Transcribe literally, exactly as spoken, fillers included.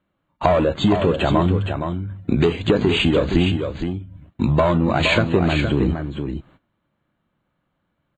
حالتی ترکمان، بهجت شیرازی، بانو اشرف منظوری.